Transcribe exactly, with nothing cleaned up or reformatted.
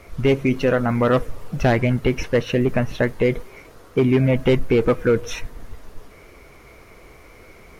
They feature a number of gigantic, specially constructed illuminated paper floats.